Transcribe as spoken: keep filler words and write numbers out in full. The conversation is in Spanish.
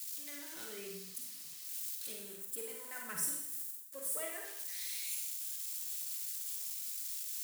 eh, eh, tienen una masita por fuera